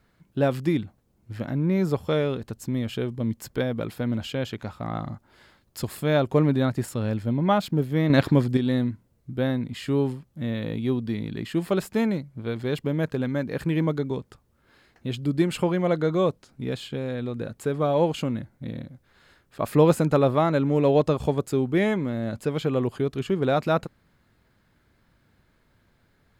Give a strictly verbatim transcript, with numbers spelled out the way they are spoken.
להבדיל. ואני זוכר את עצמי יושב במצפה באלפי מנשה, שככה צופה על כל מדינת ישראל, וממש מבין איך מבדילים בין יישוב אה, יהודי ליישוב פלסטיני, ו- ויש באמת אלמנט, איך נראים הגגות. יש דודים שחורים על הגגות, יש, אה, לא יודע, צבע האור שונה. אה, הפלורסנט הלבן אל מול אורות הרחוב הצהובים, אה, הצבע של הלוחיות רישוי, ולאט לאט